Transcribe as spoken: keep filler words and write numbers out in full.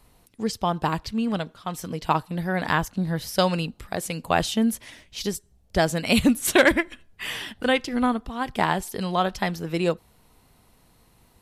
respond back to me when I'm constantly talking to her and asking her so many pressing questions. She just doesn't answer. Then I turn on a podcast, and a lot of times the video